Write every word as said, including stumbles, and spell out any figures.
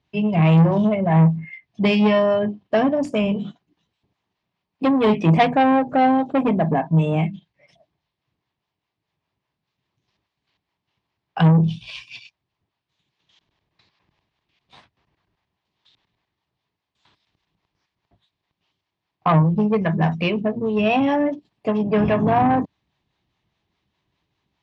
Nguyên ngày luôn hay là đi, ơ, tới đó xem? Giống như chị thấy có có có Dinh Độc Lập nè. Ừ. Ừ, đi Dinh Độc Lập, kiểu, phải mua vé á, trong vô trong đó